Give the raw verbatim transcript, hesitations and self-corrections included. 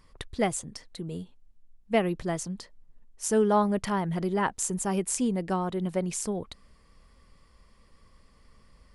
pleasant to me. Very pleasant. So long a time had elapsed since I had seen a garden of any sort.